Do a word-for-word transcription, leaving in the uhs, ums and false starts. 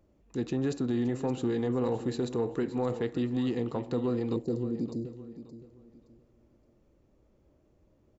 The changes to the uniforms will enable our officers to operate more effectively and comfortable in local humidity.